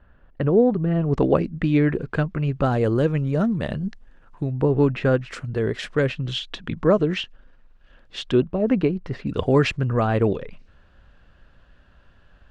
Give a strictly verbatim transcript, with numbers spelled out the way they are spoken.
An old man with a white beard, accompanied by eleven young men, whom Bobo judged from their expressions to be brothers, stood by the gate to see the horsemen ride away.